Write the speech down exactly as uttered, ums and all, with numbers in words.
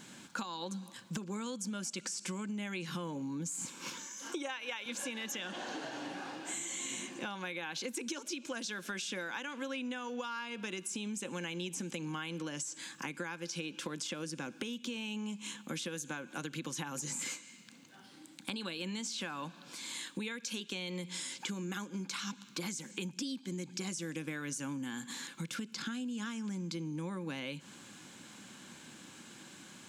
called The World's Most Extraordinary Homes. yeah, yeah, you've seen it too. Oh my gosh, it's a guilty pleasure for sure. I don't really know why, but it seems that when I need something mindless, I gravitate towards shows about baking or shows about other people's houses. Anyway, in this show, we are taken to a mountaintop desert and deep in the desert of Arizona or to a tiny island in Norway.